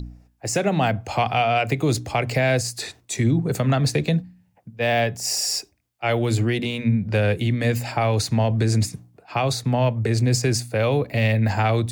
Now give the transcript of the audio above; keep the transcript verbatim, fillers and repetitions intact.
I said on my, po- uh, I think it was podcast two, if I'm not mistaken, that I was reading the E-Myth, how small business, how small businesses fail and how